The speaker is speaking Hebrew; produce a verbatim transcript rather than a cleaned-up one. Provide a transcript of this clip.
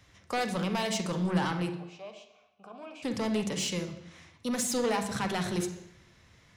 כל הדברים האלה שגרמו לעם להתאושש, גרמו לשלטון להתעשר. אם אסור לאף אחד להחליף